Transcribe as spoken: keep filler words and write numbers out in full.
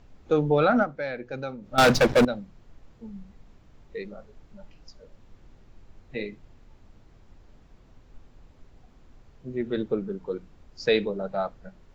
तो बोला ना पैर, कदम, अच्छा कदम, सही बात है। ठीक, जी बिल्कुल बिल्कुल, सही बोला था आपने।